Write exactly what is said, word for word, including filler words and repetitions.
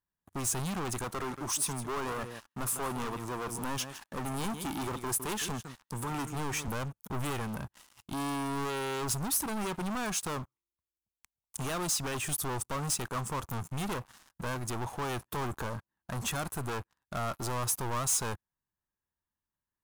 позиционировать, и который уж тем более на фоне, вот где вот, знаешь, линейки игр PlayStation выглядит не очень, да, уверенно. И с одной стороны, я понимаю, что я бы себя чувствовал вполне себе комфортно в мире, да, где выходит только Uncharted, uh, The Last of Us